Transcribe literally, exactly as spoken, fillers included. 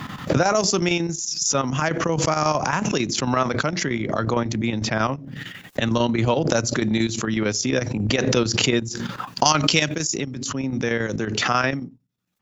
But that also means some high-profile athletes from around the country are going to be in town. And lo and behold, that's good news for U S C. That can get those kids on campus in between their, their time